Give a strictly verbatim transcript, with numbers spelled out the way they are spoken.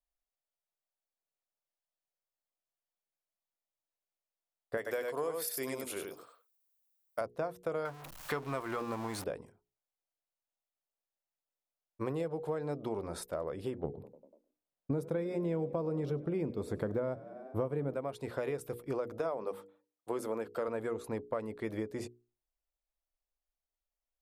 Когда кровь стынет в жилах. От автора к обновленному изданию. Мне буквально дурно стало, ей-богу. Настроение упало ниже плинтуса, когда во время домашних арестов и локдаунов, вызванных коронавирусной паникой две тысячи